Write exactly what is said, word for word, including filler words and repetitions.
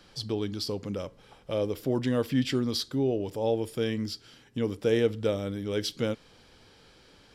This building just opened up. Uh, the Forging Our Future in the school with all the things, you know, that they have done. They've spent